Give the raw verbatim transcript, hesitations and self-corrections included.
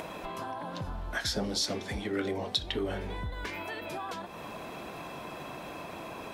Accent is something you really want to do, and